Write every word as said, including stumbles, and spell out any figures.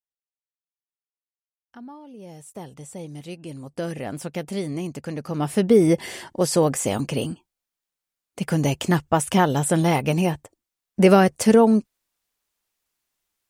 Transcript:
Amalie ställde sig med ryggen mot dörren så Katrine inte kunde komma förbi och såg sig omkring. Det kunde knappast kallas en lägenhet. Det var ett trångt